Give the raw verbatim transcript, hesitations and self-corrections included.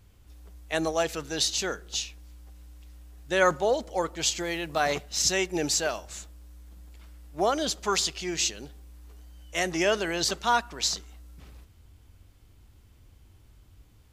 and the life of this church. They are both orchestrated by Satan himself. One is persecution, and the other is hypocrisy.